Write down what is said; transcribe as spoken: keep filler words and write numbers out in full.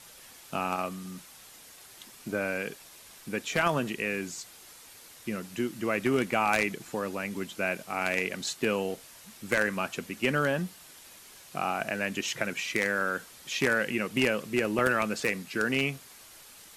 Um, the the challenge is, you know, do do I do a guide for a language that I am still very much a beginner in, uh, and then just kind of share share you know be a be a learner on the same journey